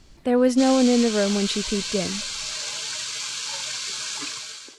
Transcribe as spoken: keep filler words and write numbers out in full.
There was no one in the room when she peeked in.